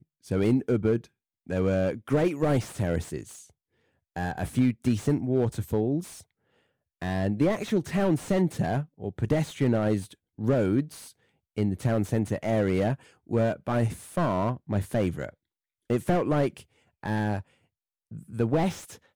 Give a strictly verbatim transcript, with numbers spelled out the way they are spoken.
So in Ubud, there were great rice terraces, uh, a few decent waterfalls, and the actual town centre, or pedestrianised roads in the town centre area, were by far my favourite. It felt like uh, the West